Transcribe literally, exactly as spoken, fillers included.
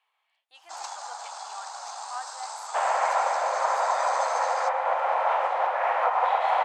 You can take a look at the ongoing projects.